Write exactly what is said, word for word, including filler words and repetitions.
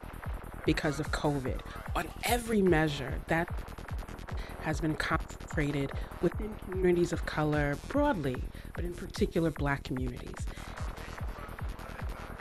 because of COVID. On every measure that has been concentrated within communities of color broadly, but in particular Black communities.